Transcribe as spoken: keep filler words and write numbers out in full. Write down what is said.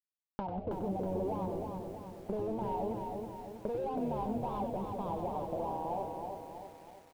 อ่านหนังสือพิมพ์วันนี้หรือยังรู้ไหมเรื่องน้องกายเป็นข่าวใหญ่ไปแล้ว